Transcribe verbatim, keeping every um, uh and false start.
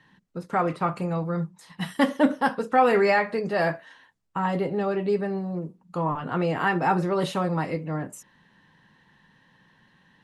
was probably talking over him. I was probably reacting to, I didn't know it had even gone. I mean, I'm, I was really showing my ignorance.